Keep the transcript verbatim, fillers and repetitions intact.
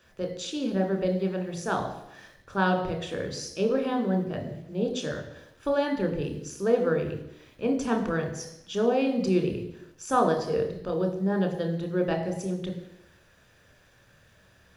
that she had ever been given herself. Cloud pictures, Abraham Lincoln, nature, philanthropy, slavery, intemperance, joy and duty, solitude, but with none of them did Rebecca seem to